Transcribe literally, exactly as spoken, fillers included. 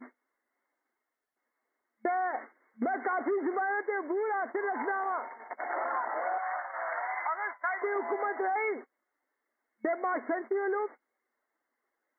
ते मैं काफी जमाने ते बूढ़ हासिल रखना वा अगर साड़ी हुकूमत रही ते माशरती उलूम